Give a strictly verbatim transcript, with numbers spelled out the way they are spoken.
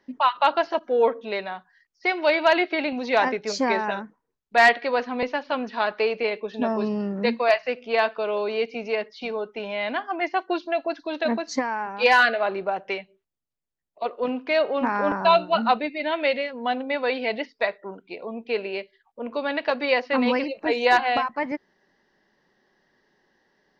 पापा का सपोर्ट लेना, सेम वही वाली फीलिंग मुझे आती थी अच्छा। उनके साथ। बैठ के बस हमेशा समझाते ही थे कुछ ना कुछ, हम्म। देखो ऐसे किया करो, ये चीजें अच्छी होती हैं ना, हमेशा कुछ ना कुछ कुछ ना कुछ अच्छा। ज्ञान वाली बातें। और उनके उन, उनका वो हाँ, अभी भी ना मेरे मन में वही है, रिस्पेक्ट उनके उनके लिए। उनको मैंने कभी ऐसे हम नहीं कि वही कुछ भैया है। पापा